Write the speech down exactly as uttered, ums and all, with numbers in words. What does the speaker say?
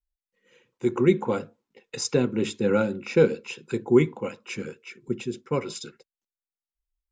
The Griqua established their own church, the Griqua Church, which is Protestant.